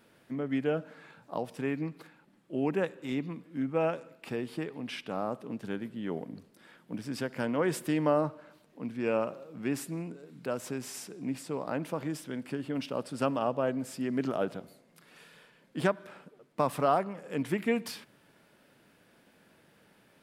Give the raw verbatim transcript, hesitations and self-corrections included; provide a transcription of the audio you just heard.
immer wieder auftreten, oder eben über Kirche und Staat und Religion. Und es ist ja kein neues Thema und wir wissen, dass es nicht so einfach ist, wenn Kirche und Staat zusammenarbeiten, siehe Mittelalter. Ich habe ein paar Fragen entwickelt.